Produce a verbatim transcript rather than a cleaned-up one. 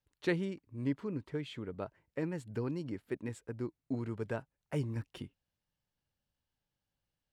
ꯆꯍꯤ ꯅꯤꯐꯨꯅꯤꯊꯣꯏ ꯁꯨꯔꯕ ꯑꯦꯝ. ꯑꯦꯁ. ꯙꯣꯅꯤꯒꯤ ꯐꯤꯠꯅꯦꯁ ꯑꯗꯨ ꯎꯔꯨꯕꯗ ꯑꯩ ꯉꯛꯈꯤ ꯫